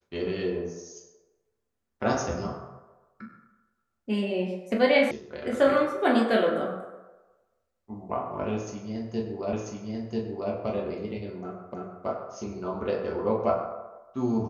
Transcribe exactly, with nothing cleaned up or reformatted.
Es Francia, ¿no? Eh, se podría decir, Sí, son, son perfecto. bonitos los dos. Vamos a ver el siguiente lugar, siguiente lugar para elegir en el mapa sin nombre de Europa.